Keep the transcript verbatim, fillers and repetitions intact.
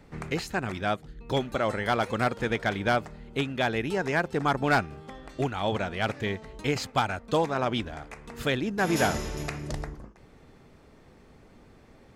Esta Navidad, compra o regala con arte de calidad en Galería de Arte Marmorán. Una obra de arte es para toda la vida. ¡Feliz Navidad!